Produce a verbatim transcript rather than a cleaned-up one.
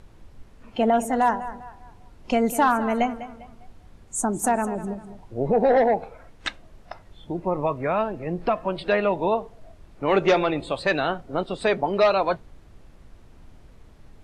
ಕೆಲವು ಸಲ ಕೆಲಸ ಆಮೇಲೆ ಸಂಸಾರ ಮೊದಲು. ಸೂಪರ್ ಭಾಗ್ಯ, ಎಂತ ಪಂಚ್ ಡೈಲಾಗು. ನೋಡಿದ್ಯಮ್ಮ ನಿನ್ ಸೊಸೆನಾ? ನನ್ ಸೊಸೆ ಬಂಗಾರ